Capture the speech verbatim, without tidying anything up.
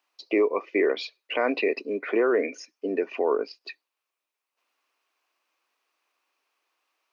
still appears planted in clearings in the forest.